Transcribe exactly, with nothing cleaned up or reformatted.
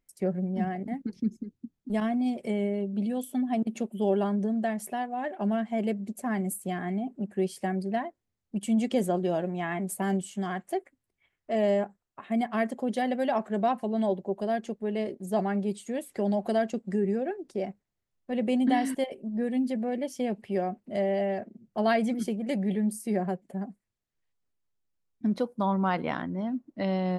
istiyorum yani. Yani e, biliyorsun hani çok zorlandığım dersler var ama hele bir tanesi yani mikro işlemciler. Üçüncü kez alıyorum yani sen düşün artık. E, Hani artık hocayla böyle akraba falan olduk. O kadar çok böyle zaman geçiriyoruz ki onu o kadar çok görüyorum ki. Böyle beni derste görünce böyle şey yapıyor. E, alaycı bir şekilde gülümsüyor hatta. Çok normal yani. Ee,